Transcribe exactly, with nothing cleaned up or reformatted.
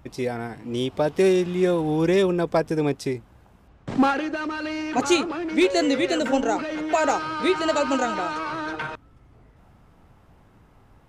మచ్చి నీ పత్తి ఊరే ఉన్న పత్తి మచ్చి மச்சி வீட்ல இருந்து வீட்ல இருந்து போன்டா அப்பாடா வீட்ல இருந்து கால் பண்றாங்கடா